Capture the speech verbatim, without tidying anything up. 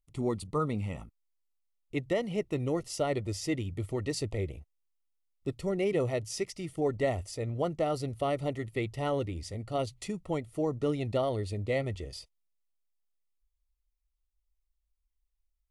towards Birmingham. It then hit the north side of the city before dissipating. The tornado had sixty-four deaths and one thousand five hundred fatalities and caused two point four billion dollars in damages.